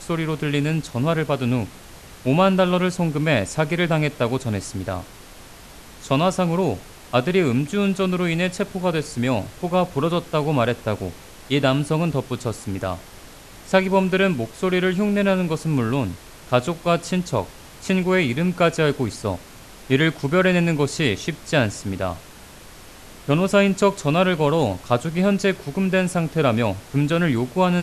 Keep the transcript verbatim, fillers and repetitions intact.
소리로 들리는 전화를 받은 후 오만 달러를 송금해 사기를 당했다고 전했습니다. 전화상으로 아들이 음주운전으로 인해 체포가 됐으며 코가 부러졌다고 말했다고 이 남성은 덧붙였습니다. 사기범들은 목소리를 흉내내는 것은 물론 가족과 친척, 친구의 이름까지 알고 있어 이를 구별해내는 것이 쉽지 않습니다. 변호사인 척 전화를 걸어 가족이 현재 구금된 상태라며 금전을 요구하는